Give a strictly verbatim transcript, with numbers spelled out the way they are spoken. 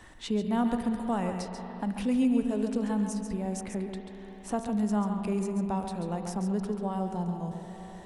She had now become quiet, and clinging with her little hands to Pierre's coat, sat on his arm gazing about her like some little wild animal.